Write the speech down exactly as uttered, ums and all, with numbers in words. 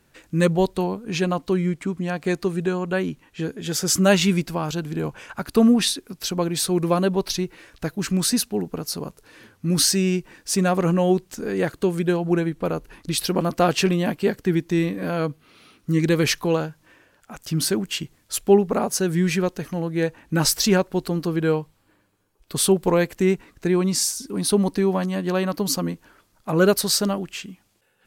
Nebo to, že na to YouTube nějaké to video dají, že, že se snaží vytvářet video. A k tomu už třeba, když jsou dva nebo tři, tak už musí spolupracovat. Musí si navrhnout, jak to video bude vypadat. Když třeba natáčeli nějaké aktivity eh, někde ve škole a tím se učí. Spolupráce, využívat technologie, nastříhat potom to video. To jsou projekty, které oni, oni jsou motivovaní a dělají na tom sami. A leda, co se naučí.